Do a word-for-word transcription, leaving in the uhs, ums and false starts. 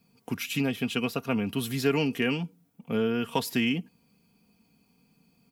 ku czci Najświętszego Sakramentu z wizerunkiem hostii.